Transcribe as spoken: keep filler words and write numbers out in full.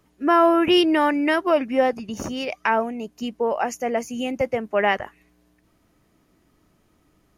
Mourinho no volvió a dirigir a un equipo hasta la siguiente temporada.